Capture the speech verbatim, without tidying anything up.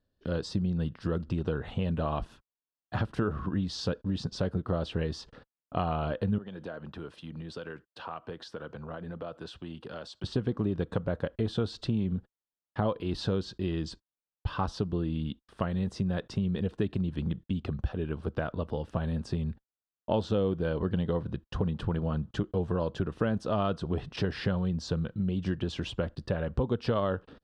uh, seemingly drug dealer handoff after a re- recent cyclocross race. Uh, and then we're going to dive into a few newsletter topics that I've been writing about this week, uh, specifically the Qhubeka ASOS team, how ASOS is possibly financing that team, and if they can even be competitive with that level of financing. Also, the we're going to go over the twenty twenty-one to overall Tour de France odds, which are showing some major disrespect to Tadej Pogačar,